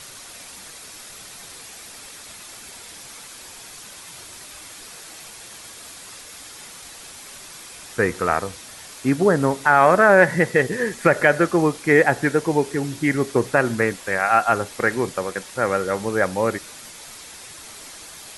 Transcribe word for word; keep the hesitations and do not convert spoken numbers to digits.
Sí, claro. Y bueno, ahora sacando como que, haciendo como que un giro totalmente a, a las preguntas, porque tú sabes, hablamos de amor.